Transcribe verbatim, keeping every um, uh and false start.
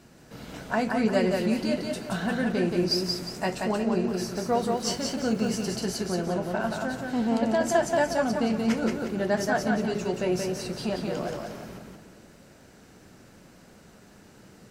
I agree that if you did one hundred babies at twenty weeks, the girls will typically be statistically a little faster, mm-hmm. but that's, that's, that's on a big group. You know, that's not individual basis. You can't do it.